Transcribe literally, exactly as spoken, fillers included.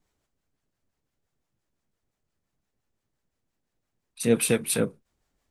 Siap, siap, siap.